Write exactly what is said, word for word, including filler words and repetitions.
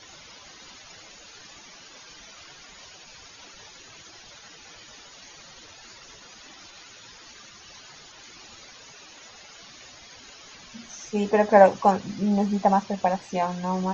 Sí, pero claro, con, necesita más preparación, ¿no? Más